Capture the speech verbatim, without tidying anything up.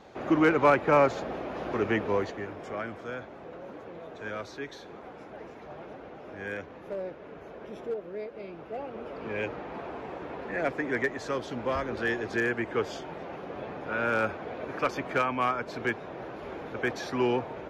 Good way to buy cars, but a big boy scale. Triumph there, T R six. Yeah. For just over eighteen grand. Yeah. Yeah, I think you'll get yourself some bargains here today because uh, the classic car market's a bit, a bit slow.